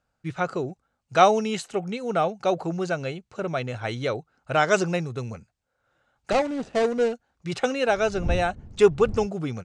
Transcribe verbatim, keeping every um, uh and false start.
बिफाखौ गावनि स्ट्र'कनि उनाव गावखौ मोजाङै फोरमायनो हायैयाव रागा जोंनाय नुदोंमोन। गावनि सायावनो बिथांनि रागा जोंनाया जोबोद नंगुबैमोन!